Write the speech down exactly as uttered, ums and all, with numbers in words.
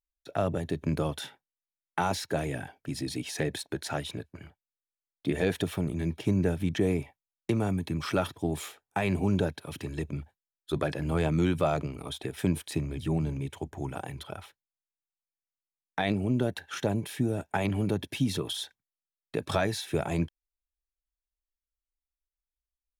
arbeiteten dort Aasgeier, wie sie sich selbst bezeichneten. Die Hälfte von ihnen Kinder wie Jay, immer mit dem Schlachtruf hundert auf den Lippen, sobald ein neuer Müllwagen aus der fünfzehn-Millionen-Metropole eintraf. hundert stand für hundert Pesos, der Preis für ein